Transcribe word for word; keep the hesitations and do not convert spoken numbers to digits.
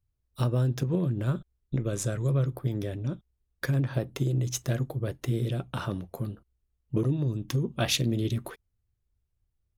Abantu boona nibazaarwa barikwingana kandi hatiine ekitarikubateera aha mukono. Buri muntu ashemereire kwe